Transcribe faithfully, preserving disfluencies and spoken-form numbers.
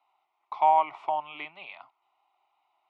Carl von Linné.